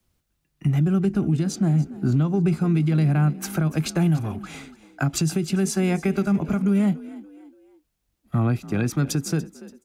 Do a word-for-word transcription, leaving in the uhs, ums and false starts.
Nebylo by to úžasné? Znovu bychom viděli hrát s Frau Ecksteinovou a přesvědčili se, jaké to tam opravdu je. Ale chtěli jsme přece